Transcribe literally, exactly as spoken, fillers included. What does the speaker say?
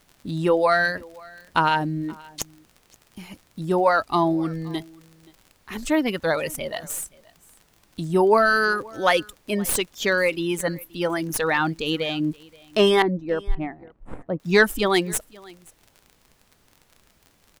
your um your own I'm trying to think of the right way to say this. Your like insecurities and feelings around dating and your parents. Like your feelings